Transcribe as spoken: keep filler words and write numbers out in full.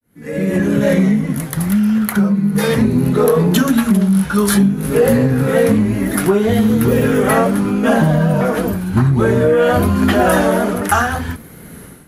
Come and go. Do you go where, where I'm now? Where I'm now? I'm